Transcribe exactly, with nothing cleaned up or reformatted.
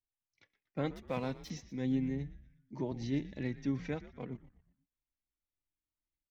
Peinte par l'artiste mayennais Gourdier, elle a été offerte par le